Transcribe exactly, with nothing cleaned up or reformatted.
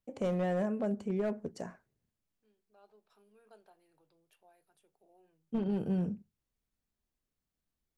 되면 한번 들려보자. 응, 나도 박물관 다니는 걸 너무 좋아해가지고. 응, 응, 응.